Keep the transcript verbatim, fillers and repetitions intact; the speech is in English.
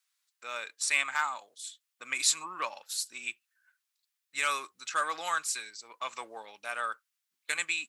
the Sam Howells, the Mason Rudolphs, the, you know, the Trevor Lawrences of, of the world that are going to be